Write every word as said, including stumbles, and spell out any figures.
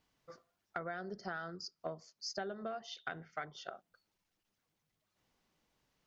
around the towns of Stellenbosch and Franschhoek.